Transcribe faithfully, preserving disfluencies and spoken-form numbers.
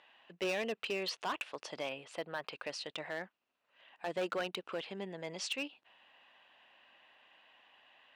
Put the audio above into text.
"The Baron appears thoughtful today," said Monte Cristo to her. "Are they going to put him in the ministry?"